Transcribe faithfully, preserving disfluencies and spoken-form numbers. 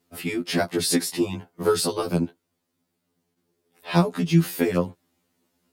Matthew chapter sixteen, verse eleven. How could you fail